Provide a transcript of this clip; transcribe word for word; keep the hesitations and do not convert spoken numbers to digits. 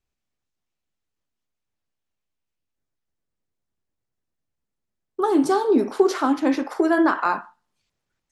孟姜女哭长城是哭的哪儿？